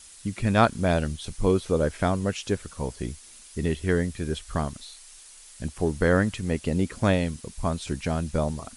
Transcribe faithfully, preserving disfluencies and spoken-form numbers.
You cannot, madam, suppose that I found much difficulty in adhering to this promise, and forbearing to make any claim upon Sir John Belmont.